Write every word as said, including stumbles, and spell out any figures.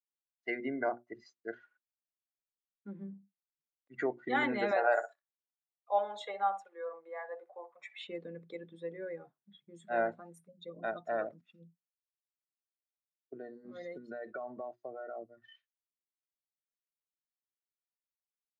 sevdiğim bir aktristir. Hı hı. Birçok filmini yani de evet. severim. Onun şeyini hatırlıyorum bir yerde, bir korkunç bir şeye dönüp geri düzeliyor ya. Yüzüklerin evet. Efendisi deyince onu evet, hatırladım evet. şimdi. Kulenin üstünde Gandalf'la beraber.